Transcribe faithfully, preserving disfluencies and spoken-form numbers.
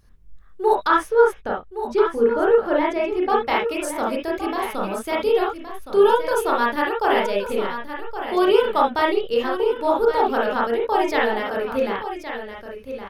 ମୁଁ ଆଶ୍ୱସ୍ତ ଯେ ପୂର୍ବରୁ ଖୋଲାଯାଇଥିବା ପ୍ୟାକେଜ ସହିତ ଥିବା ସମସ୍ୟାଟିର ତୁରନ୍ତ ସମାଧାନ କରାଯାଇଥିଲା। କୋରିଅର କମ୍ପାନୀ ଏହାକୁ ବହୁତ ଭଲ ଭାବରେ ପରିଚାଳନା କରିଥିଲା।